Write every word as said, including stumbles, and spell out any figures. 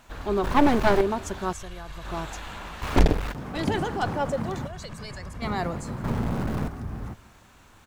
Un no komentāriem atsakās arī advokāts. Vai jūs varat atklāt, kāds ir dušu drošības līdzeklis piemērots?